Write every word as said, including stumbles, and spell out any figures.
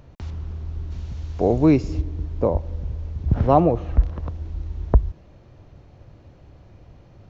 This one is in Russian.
Повысь то. Замуж.